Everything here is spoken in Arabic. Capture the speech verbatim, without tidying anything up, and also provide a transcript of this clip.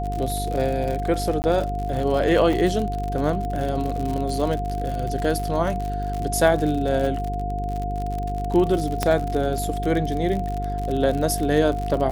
بص، آه كرسر ده هو اي اي ايجنت، تمام. آه منظمة آه ذكاء اصطناعي بتساعد الكودرز، بتساعد السوفت وير انجينيرنج، الناس اللي هي تبع